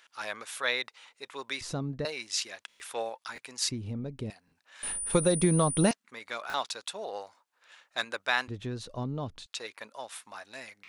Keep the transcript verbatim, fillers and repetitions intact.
I am afraid it will be some days yet before I can see him again, for they do not let me go out at all, and the bandages are not taken off my leg.